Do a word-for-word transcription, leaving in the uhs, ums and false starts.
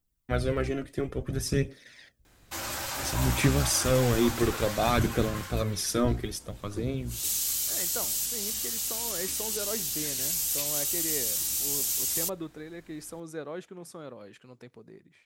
Mas eu imagino que tem um pouco desse, dessa motivação aí pelo trabalho, pela, pela missão que eles estão fazendo. É, então, sim, porque eles são, eles são os heróis B, né? Então é aquele. O, o tema do trailer é que eles são os heróis que não são heróis, que não têm poderes.